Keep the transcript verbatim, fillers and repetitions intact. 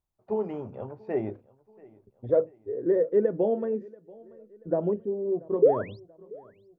Tuning, eu não sei. Já, ele, é- ele é bom, mas dá muito problema.